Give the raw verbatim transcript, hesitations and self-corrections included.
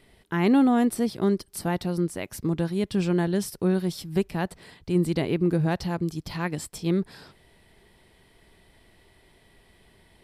einundneunzig und zweitausendsechs moderierte Journalist Ulrich Wickert, den Sie da eben gehört haben, die Tagesthemen.